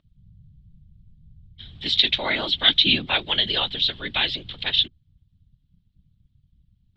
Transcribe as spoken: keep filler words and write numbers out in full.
This tutorial is brought to you by one of the authors of Revising Professional.